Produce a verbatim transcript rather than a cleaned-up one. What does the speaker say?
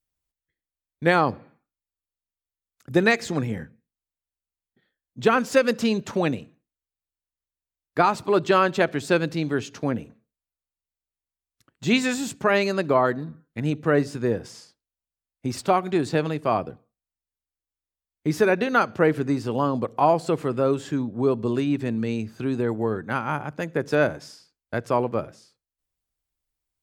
Now, the next one here. John seventeen twenty. Gospel of John chapter seventeen, verse twenty. Jesus is praying in the garden, and he prays this. He's talking to his heavenly Father. He said, I do not pray for these alone, but also for those who will believe in me through their word. Now, I think that's us. That's all of us.